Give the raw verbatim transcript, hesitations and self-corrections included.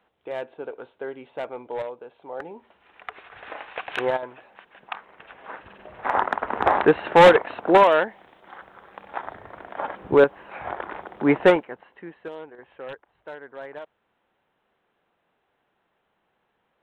Dad said it was thirty-seven below this morning. And this Ford Explorer with, we think it's two cylinders short, started right up.